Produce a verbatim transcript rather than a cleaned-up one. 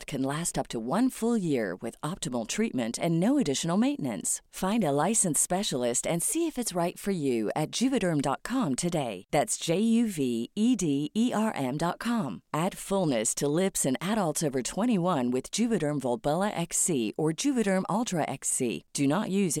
can last up to one full year with optimal treatment and no additional maintenance. Find a licensed specialist and see if it's right for you at Juvederm dot com today. That's J U V E D E R M dot com. Add fullness to lips in adults over twenty-one with Juvederm Volbella X C or Juvederm Ultra X C. Do not use